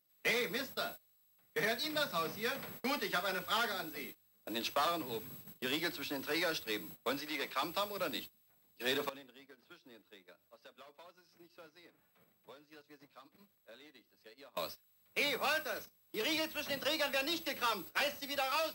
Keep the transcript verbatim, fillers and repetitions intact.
Hey, Mister, gehört Ihnen das Haus hier? Gut, ich habe eine Frage an Sie. An den Sparren oben. Die Riegel zwischen den Trägerstreben. Wollen Sie die gekramt haben oder nicht? Ich rede von den Riegeln zwischen den Trägern. Aus der Blaupause ist es nicht zu ersehen. Wollen Sie, dass wir sie krampen? Erledigt, das ist ja Ihr Haus. Hey, Wolters, die Riegel zwischen den Trägern werden nicht gekrampt. Reißt sie wieder raus!